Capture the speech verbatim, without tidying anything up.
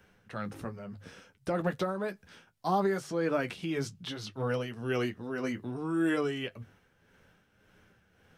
trying from them. Doug McDermott, obviously, like, he is just really, really, really, really